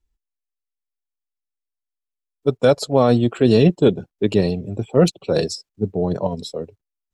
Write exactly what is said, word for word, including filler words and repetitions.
"But that's why you created the game in the first place," the boy answered.